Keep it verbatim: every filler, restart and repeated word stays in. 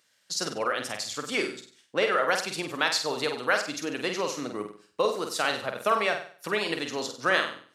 to the border, and Texas refused. Later, a rescue team from Mexico was able to rescue two individuals from the group, both with signs of hypothermia. Three individuals drowned.